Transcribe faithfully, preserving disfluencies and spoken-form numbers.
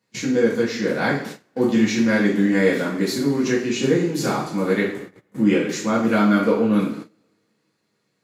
girişimleri taşıyarak o girişimlerle dünyaya damgasını vuracak işlere imza atmaları. Bu yarışma bir anlamda onun